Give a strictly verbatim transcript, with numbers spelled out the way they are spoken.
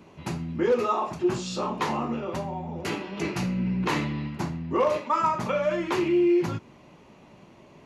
belonged to someone else. Broke my faith.